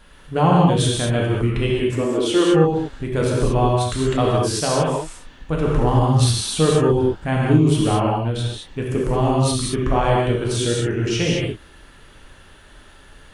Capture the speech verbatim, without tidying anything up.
Now this can never be taken from the circle because it belongs to it of itself, but a bronze circle can lose roundness if the bronze be deprived of its circular shape.